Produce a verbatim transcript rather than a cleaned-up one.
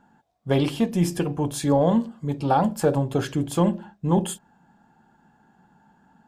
Welche Distribution mit Langzeitunterstützung nutzt